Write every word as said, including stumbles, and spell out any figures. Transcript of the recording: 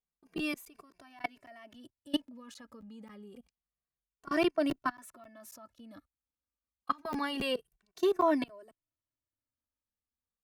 युपिएससीको तयारीका लागि एक वर्षको बिदा लिएँ तरै पनि पास गर्न सकिनँ। अब मैले के गर्ने होला?